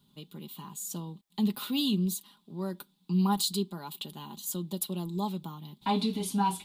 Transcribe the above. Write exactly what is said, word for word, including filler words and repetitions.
pretty fast. So, and the creams work much deeper after that. So that's what I love about it. I do this mask